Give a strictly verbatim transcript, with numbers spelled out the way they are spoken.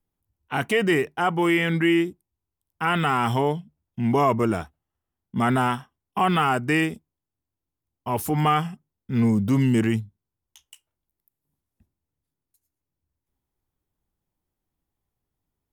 Akịdị abụghị nri a na-ahụ mgbe ọbụla, mana ọ na-adị ọfụma n'udu mmiri.